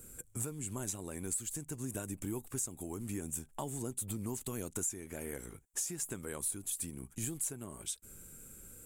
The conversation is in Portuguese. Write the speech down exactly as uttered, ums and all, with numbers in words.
Vamos mais além na sustentabilidade e preocupação com o ambiente ao volante do novo Toyota C H R. Se esse também é o seu destino, junte-se a nós.